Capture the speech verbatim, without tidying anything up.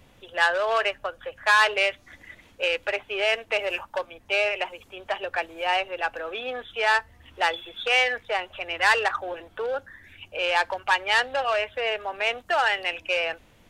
legisladores, concejales, eh, presidentes de los comités de las distintas localidades de la provincia, la dirigencia en general, la juventud, eh, acompañando ese momento en el que